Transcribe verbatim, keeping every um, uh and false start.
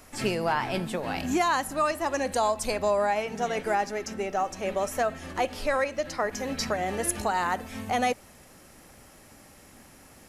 to uh, enjoy. Yes, we always have an adult table, right, until they graduate to the adult table. So I carried the tartan trend, this plaid, and I